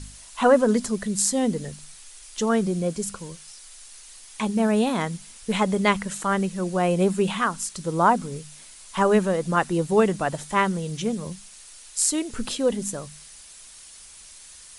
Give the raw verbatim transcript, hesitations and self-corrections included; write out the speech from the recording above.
however little concerned in it, joined in their discourse. And Marianne, who had the knack of finding her way in every house to the library, however it might be avoided by the family in general, soon procured herself